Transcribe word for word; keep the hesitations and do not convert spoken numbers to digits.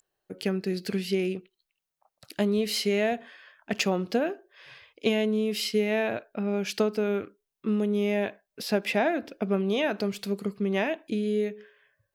кем-то из друзей, они все о чем-то, и они все э, что-то мне сообщают обо мне, о том, что вокруг меня, и